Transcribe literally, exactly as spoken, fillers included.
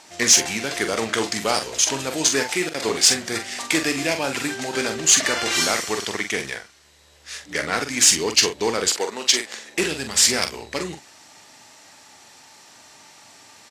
Enseguida quedaron cautivados con la voz de aquel adolescente que deliraba al ritmo de la música popular puertorriqueña. Ganar dieciocho dólares por noche era demasiado para un